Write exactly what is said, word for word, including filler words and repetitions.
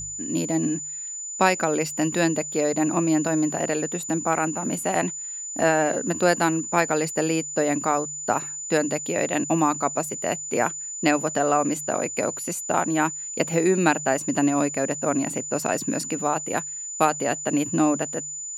niiden paikallisten työntekijöiden omien toimintaedellytysten parantamiseen. Me tuetaan paikallisten liittojen kautta työntekijöiden omaa kapasiteettia neuvotella omista oikeuksistaan ja että he ymmärtäisivät, mitä ne oikeudet on ja sitten osaisivat myöskin vaatia, vaatia, että niitä noudatetaan.